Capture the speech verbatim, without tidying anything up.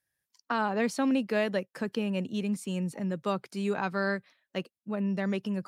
Uh, there's so many good, like, cooking and eating scenes in the book. Do you ever like, when they're making a